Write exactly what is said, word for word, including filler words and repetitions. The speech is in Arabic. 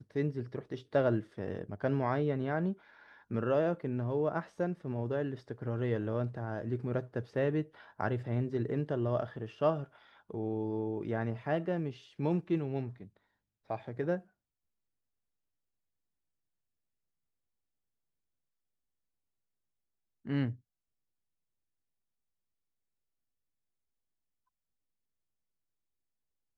تنزل تروح تشتغل في مكان معين يعني، من رأيك ان هو احسن في موضوع الاستقرارية، اللي هو انت ع- ليك مرتب ثابت، عارف هينزل امتى اللي هو اخر الشهر، ويعني حاجة مش ممكن وممكن، صح كده؟ امم.